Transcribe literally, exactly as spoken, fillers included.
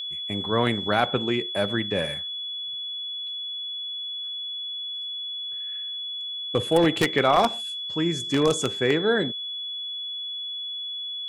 and growing rapidly every day. Before we kick it off, please do us a favor and